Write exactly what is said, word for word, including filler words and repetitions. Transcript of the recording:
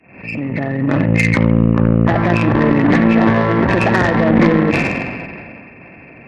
Thank you very much. That doesn't really matter, because I don't really